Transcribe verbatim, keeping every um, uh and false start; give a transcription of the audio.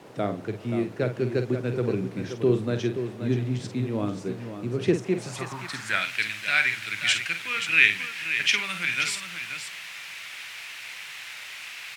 там, какие, как, как быть на этом рынке, что значит юридические нюансы. И вообще скепсис. Да, комментарии, которые пишут, какое Грэмми? О чем она говорит?